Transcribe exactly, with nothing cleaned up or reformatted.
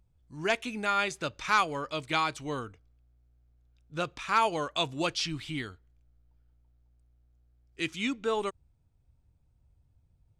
Recognize the power of God's word, the power of what you hear. If you build a